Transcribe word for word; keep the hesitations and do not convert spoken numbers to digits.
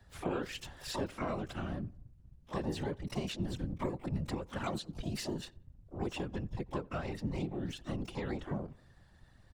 First, said Father Time, that his reputation has been broken into a thousand pieces, which have been picked up by his neighbors and carried home.